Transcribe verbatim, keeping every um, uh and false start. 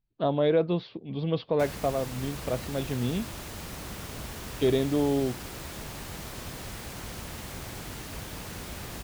A maioria dos, dos meus colegas estava vindo pra cima de mim, querendo.